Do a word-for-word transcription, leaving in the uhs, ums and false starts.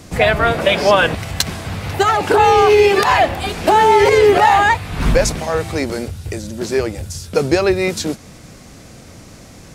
Camera, take one. So Cleveland! Cleveland! The best part of Cleveland is resilience. The ability to